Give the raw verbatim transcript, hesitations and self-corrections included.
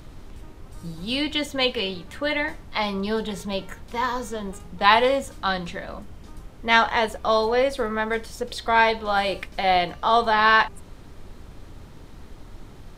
You just make a Twitter and you'll just make thousands. That is untrue. Now, as always, remember to subscribe, like, and all that.